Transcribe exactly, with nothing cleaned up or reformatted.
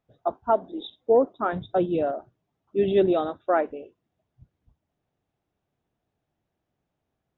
are published four times a year, usually on a Friday.